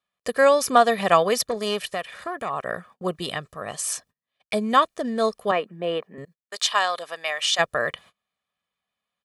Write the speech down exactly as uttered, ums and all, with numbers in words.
The girl's mother had always believed that her daughter would be empress, and not the milk-white maiden, the child of a mere shepherd.